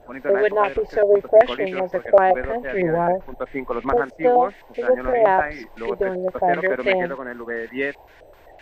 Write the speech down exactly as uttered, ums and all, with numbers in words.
It would not be so refreshing as a quiet country wife, but still, it would perhaps be doing the kinder thing.